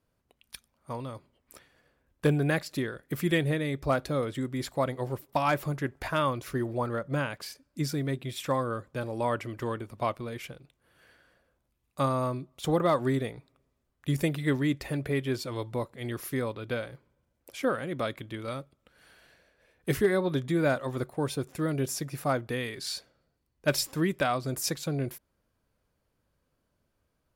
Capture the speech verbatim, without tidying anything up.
Oh no. Then the next year, if you didn't hit any plateaus, you would be squatting over five hundred pounds for your one rep max, easily making you stronger than a large majority of the population. Um, so what about reading? Do you think you could read ten pages of a book in your field a day? Sure, anybody could do that. If you're able to do that over the course of three hundred sixty-five days, that's three thousand six hundred